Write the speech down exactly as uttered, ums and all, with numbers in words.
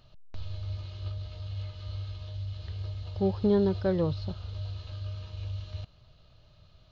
кухня на колесах